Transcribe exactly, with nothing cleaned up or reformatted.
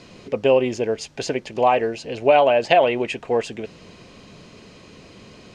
abilities that are specific to gliders, as well as heli, which of course